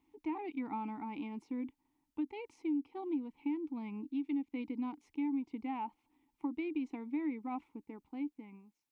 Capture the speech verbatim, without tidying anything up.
"Doubt it, your honor," I answered, "but they'd soon kill me with handling, even if they did not scare me to death, for babies are very rough with their playthings."